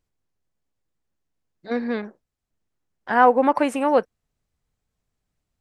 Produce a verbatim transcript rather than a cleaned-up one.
Uhum. Ah, alguma coisinha ou outra.